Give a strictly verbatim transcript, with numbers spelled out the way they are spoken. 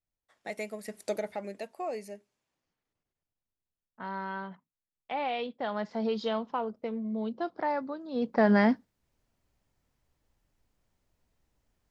Mas tem como você fotografar muita coisa. Ah, é, então, essa região fala que tem muita praia bonita, né?